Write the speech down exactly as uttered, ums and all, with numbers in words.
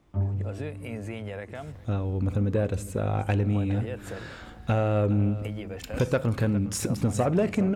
ومثلا مدارس عالمية. فالتأقلم كان صعب، لكن